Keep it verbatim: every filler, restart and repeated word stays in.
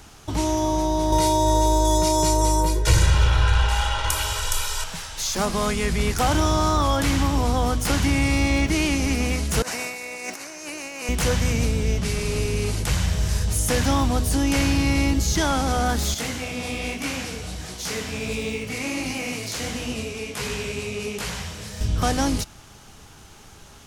شبای بیقراریمو تو دیدی، تو دیدی، تو دیدی، صدامو توی این شهر شنیدی، شنیدی، شنیدی. حالا